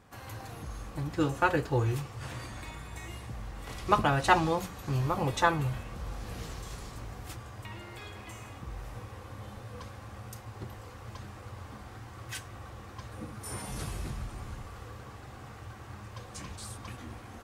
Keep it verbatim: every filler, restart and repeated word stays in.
Đánh thường phát rồi thổi. Mắc là một trăm đúng không? Ừ, mắc một trăm rồi.